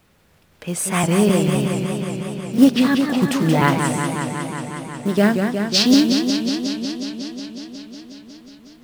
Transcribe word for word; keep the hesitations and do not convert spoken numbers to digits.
پسره یکم کوتوله است. میگم چی؟